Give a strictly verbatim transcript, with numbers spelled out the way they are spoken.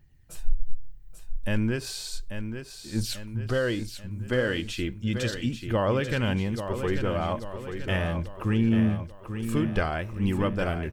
And this and this is very it's very cheap. You just eat garlic and onions before you go out, and green food dye, and you rub that on your